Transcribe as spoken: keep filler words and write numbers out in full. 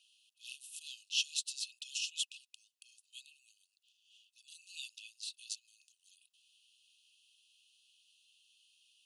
He fought just as industrious people, both men and women, among the Indians as among the white.